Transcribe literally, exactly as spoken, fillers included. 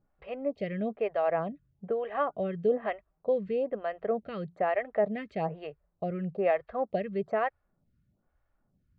भिन्न चरणों के दौरान दूल्हा और दुल्हन को वेद मंत्रों का उच्चारण करना चाहिए और उनके अर्थों पर विचार